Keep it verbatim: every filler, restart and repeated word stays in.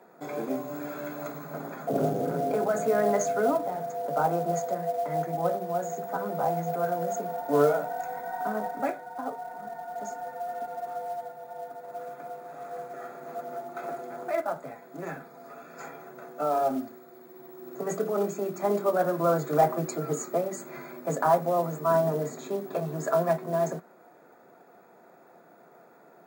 It was here in this room that the body of Mister Andrew Morton was found by his daughter Lizzie. Where at? Uh, right about, just... right about there. Yeah. Um... So Mister Bourne received ten to eleven blows directly to his face. His eyeball was lying on his cheek, and he was unrecognizable.